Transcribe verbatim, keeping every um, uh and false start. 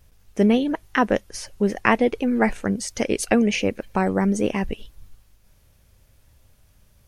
The name Abbots was added in reference to its ownership by Ramsey Abbey.